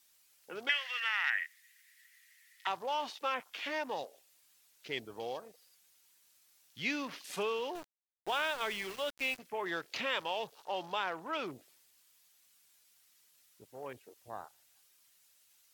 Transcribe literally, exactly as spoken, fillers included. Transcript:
In the middle of the night. I've lost my camel, came the voice. You fool, why are you looking for your camel on my roof? The voice replied,